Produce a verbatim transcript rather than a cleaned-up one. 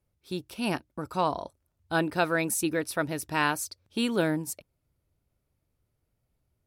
He can't recall. Uncovering secrets from his past, he learns